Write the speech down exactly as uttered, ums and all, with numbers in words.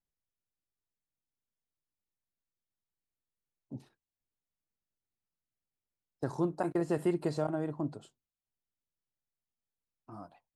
¿Se juntan? ¿Quieres decir que se van a vivir juntos? Vale.